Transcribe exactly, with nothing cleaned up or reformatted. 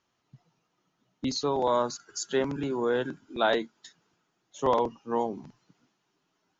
Piso was extremely well liked throughout Rome.